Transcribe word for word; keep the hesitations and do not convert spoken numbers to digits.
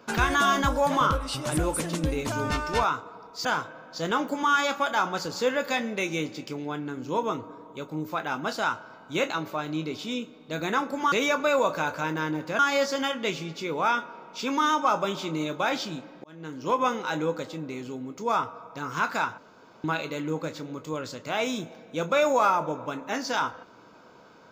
Kana na goma a lokacin da ya zo mutuwa sa sannan kuma ya faɗa masa sirrikan da ke cikin wannan zoben, ya kuma faɗa masa yadda amfani da shi. Daga nan kuma sai ya baiwa kakana na tara ya sanar da shi cewa shi ma baban shi ne ya bashi wannan zoben a lokacin da ya zo mutuwa, don haka ma idan lokacin mutuwarsa ta yi ya baiwa babban ɗansa